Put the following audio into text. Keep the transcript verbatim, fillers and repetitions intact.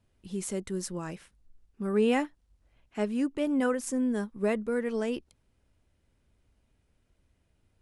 he said to his wife. "Maria, have you been noticing the redbird of late?"